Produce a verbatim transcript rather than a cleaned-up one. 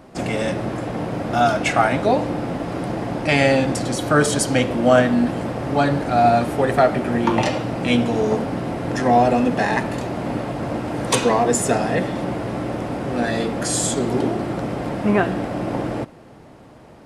To get a triangle, and to just first just make one one uh, forty-five degree angle, draw it on the back, the broadest side, like so. Hang on.